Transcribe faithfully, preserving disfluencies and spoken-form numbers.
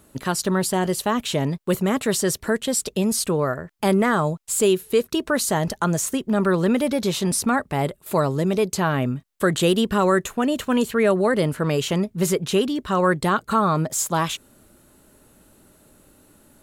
customer satisfaction with mattresses purchased in-store. And now, save fifty percent on the Sleep Number Limited Edition Smart Bed for a limited time. For J D Power twenty twenty-three award information, visit j d power dot com slash